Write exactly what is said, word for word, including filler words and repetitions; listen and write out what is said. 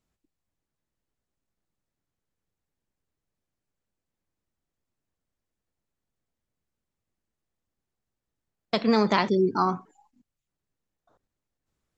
شكلنا متعادلين اه.